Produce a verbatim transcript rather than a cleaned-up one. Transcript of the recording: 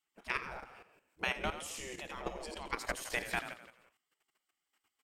Ben là, tu t'es en maudit, toi, parce que tu t'es fait.